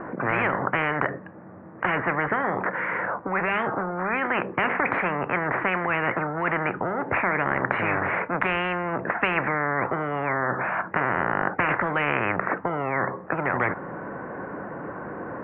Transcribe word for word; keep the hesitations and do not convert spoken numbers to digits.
deal. And as a result, without really efforting in the same way that you would in the old paradigm to gain favor or uh, accolades or, you know, right.